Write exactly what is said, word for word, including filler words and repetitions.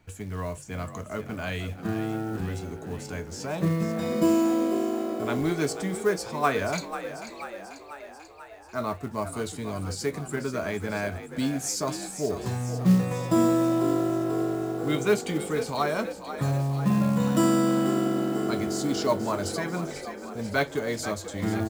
finger off, then I've got open A, the rest of the chords stay the same. And I move those two frets higher, and I put my first finger on the second fret of the A, then I have B sus four. Move those two frets higher, I get C sharp minor seventh, then back to A sus two,